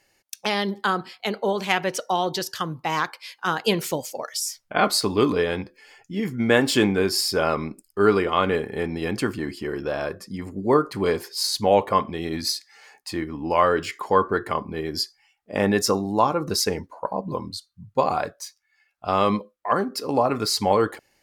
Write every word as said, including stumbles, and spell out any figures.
and um, and old habits all just come back uh, in full force. Absolutely. And you've mentioned this um, early on in, in the interview here, that you've worked with small companies to large corporate companies, and it's a lot of the same problems, but um, aren't a lot of the smaller